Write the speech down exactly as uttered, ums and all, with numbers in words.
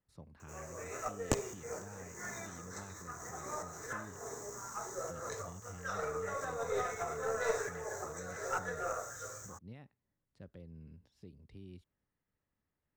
ส่งท้ายนะครับที่เขียนได้ดีมากๆเลยสำหรับคนที่อาจจะท้อแท้หรือว่าบทเนี้ยจะเป็นสิ่งที่